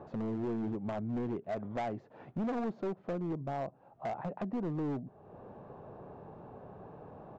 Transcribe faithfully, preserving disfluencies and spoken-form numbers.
some really my minute advice. You know what's so funny about? Uh, I, I did a little